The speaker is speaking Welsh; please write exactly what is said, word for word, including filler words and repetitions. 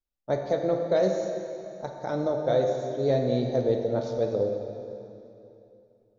Mae cefnogaeth ac annogaeth rhieni hefyd yn allweddol.